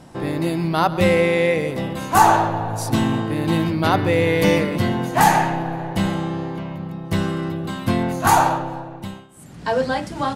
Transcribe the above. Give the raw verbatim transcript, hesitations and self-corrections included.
Been in my bed, hey! Sleeping in my bed. Hey! I would like to welcome